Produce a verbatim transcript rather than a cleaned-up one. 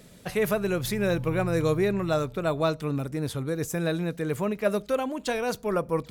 La jefa de la oficina del programa de gobierno, la doctora Waltron Martínez Olvera, está en la línea telefónica. Doctora, muchas gracias por la oportunidad.